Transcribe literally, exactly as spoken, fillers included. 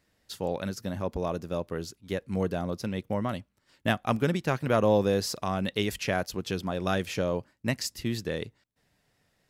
useful, and it's going to help a lot of developers get more downloads and make more money. Now, I'm going to be talking about all this on A F Chats, which is my live show, next Tuesday.